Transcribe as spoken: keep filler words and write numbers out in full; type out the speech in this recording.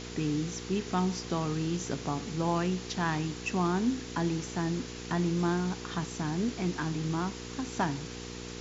days, we found stories about Loy Chai Chuan, Alisan, Alima Hassan, and Alima Hassan.